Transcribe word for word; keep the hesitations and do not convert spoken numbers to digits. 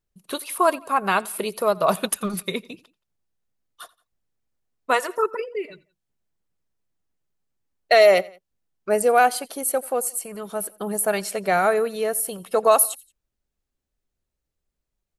Tudo que for empanado, frito, eu adoro também. Mas eu tô aprendendo. É, mas eu acho que se eu fosse, assim, num, ras- num restaurante legal, eu ia, assim, porque eu gosto